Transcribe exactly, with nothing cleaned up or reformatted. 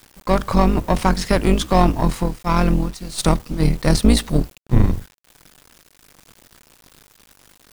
godt komme og faktisk have et ønske om at få far eller mor til at stoppe med deres misbrug. Mm.